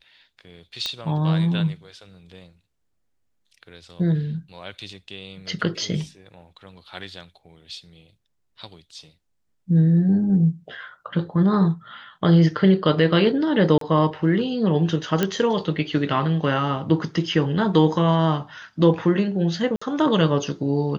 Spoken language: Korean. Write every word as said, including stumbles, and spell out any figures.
그 피시방도 많이 아, 다니고 했었는데, 그래서 음, 뭐 알피지 게임, 그치, 그치. 에프피에스 뭐 그런 거 가리지 않고 열심히 하고 있지. 음, 그랬구나. 아니, 그니까 내가 옛날에 너가 볼링을 엄청 자주 치러 갔던 게 기억이 나는 거야. 너 그때 기억나? 너가, 너 볼링공 새로 산다 그래가지고